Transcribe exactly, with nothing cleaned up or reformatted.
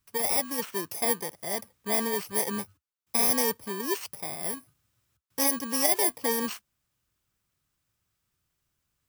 For every Flutova head, then was written, and a police car, and the other claims